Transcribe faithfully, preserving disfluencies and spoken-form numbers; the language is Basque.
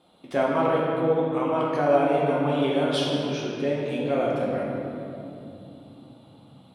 eta hamarreko hamarkadaren amaieran sortu zuten Ingalaterran.